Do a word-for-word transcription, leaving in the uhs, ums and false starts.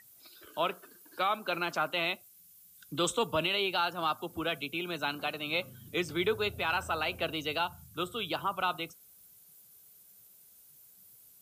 और काम करना चाहते हैं। दोस्तों बने रहिएगा, आज हम आपको पूरा डिटेल में जानकारी देंगे। इस वीडियो को एक प्यारा सा लाइक कर दीजिएगा। दोस्तों यहाँ पर आप देख